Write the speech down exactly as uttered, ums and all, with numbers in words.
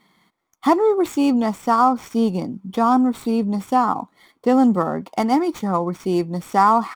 Henry received Nassau-Siegen, John received Nassau, Dillenburg, and Emicho received Nassau